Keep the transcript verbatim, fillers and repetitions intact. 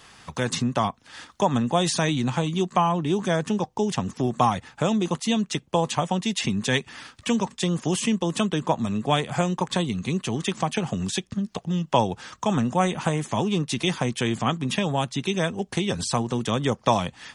嘅踐踏。郭文貴誓言係要爆料嘅中國高層腐敗。響美國之音直播採訪之前夕，中國政府宣布針對郭文貴向國際刑警組織發出紅色公報。郭文貴係否認自己係罪犯，並且話自己嘅屋企人受到咗虐待。